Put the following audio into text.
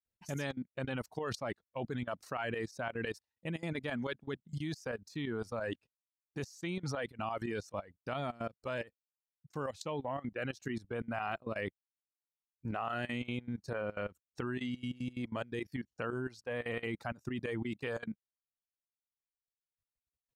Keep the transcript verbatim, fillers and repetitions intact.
And then, and then of course, like opening up Fridays, Saturdays. And, and again, what, what you said too is like, this seems like an obvious, like, duh, but for so long, dentistry's been that like nine to three, Monday through Thursday, kind of three day weekend.